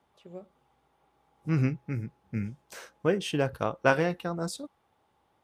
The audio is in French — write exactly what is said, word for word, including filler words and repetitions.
tu vois. Mhm, mhm, mhm. Oui, je suis d'accord. La réincarnation?